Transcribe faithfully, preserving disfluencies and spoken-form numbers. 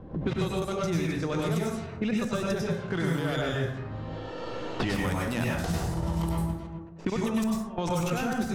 пятьсот сорок девять лайков или на сайте Крым Реалии. Тема дня. Сегодня мы возвращаемся